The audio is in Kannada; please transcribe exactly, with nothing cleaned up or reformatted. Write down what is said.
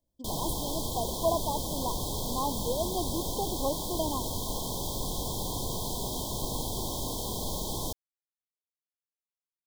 ವಾಸನೆ ತಡ್ಕೊಳಕ್ಕಾಗ್ತಿಲ್ಲ. ನಾವು ಬೇಗ ಬಿಟ್ಟು ಹೊರಟ್ಬಿಡೋಣ.